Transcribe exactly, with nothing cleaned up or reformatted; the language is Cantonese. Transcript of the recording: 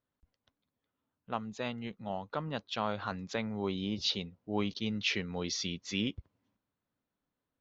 林鄭月娥今日在行政會議前會見傳媒時指